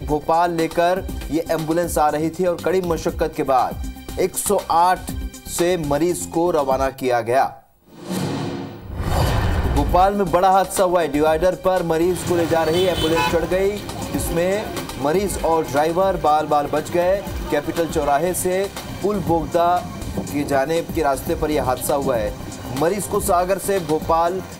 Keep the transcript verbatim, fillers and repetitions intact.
भोपाल लेकर ये एम्बुलेंस आ रही थी और कड़ी मशक्कत के बाद एक सौ आठ से मरीज को रवाना किया गया। भोपाल में बड़ा हादसा हुआ है। डिवाइडर पर मरीज को ले जा रही एम्बुलेंस चढ़ गई, जिसमें मरीज और ड्राइवर बाल बाल बच गए। कैपिटल चौराहे से पुल बोगदा के जाने के रास्ते पर यह हादसा हुआ है। मरीज को सागर से भोपाल